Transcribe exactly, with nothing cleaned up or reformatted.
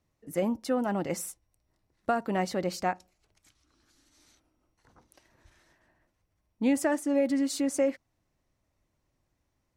前兆なのです。バーク内相でした。ニューサウスウェールズ州政府